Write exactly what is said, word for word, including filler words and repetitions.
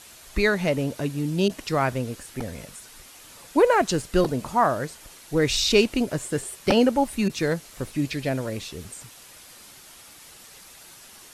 spearheading a unique driving experience. We're not just building cars, we're shaping a sustainable future for future generations.